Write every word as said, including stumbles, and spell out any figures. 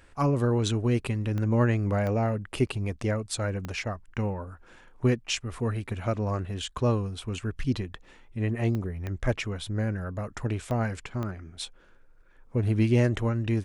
Oliver was awakened in the morning by a loud kicking at the outside of the shop door, which, before he could huddle on his clothes, was repeated in an angry and impetuous manner about twenty-five times. When he began to undo